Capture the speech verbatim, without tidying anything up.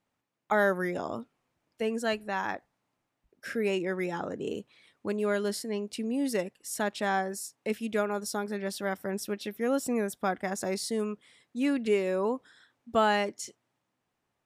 are real. Things like that create your reality. When you are listening to music, such as, if you don't know the songs I just referenced, which if you're listening to this podcast, I assume you do, but